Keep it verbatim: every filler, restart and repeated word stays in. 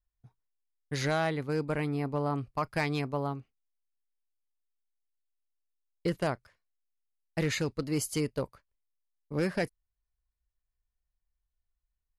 Жаль, выбора не было, пока не было. Итак, решил подвести итог. Вы хотите...